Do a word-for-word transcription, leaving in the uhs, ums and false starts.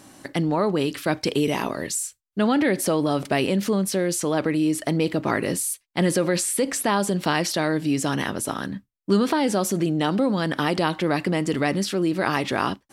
and more awake for up to eight hours. No wonder it's so loved by influencers, celebrities, and makeup artists, and has over six thousand five-star reviews on Amazon. Lumify is also the number one eye doctor recommended redness reliever eye drop